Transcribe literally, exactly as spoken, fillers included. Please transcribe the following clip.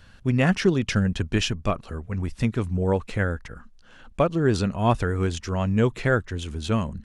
We naturally turn to Bishop Butler when we think of moral character. Butler is an author who has drawn no characters of his own.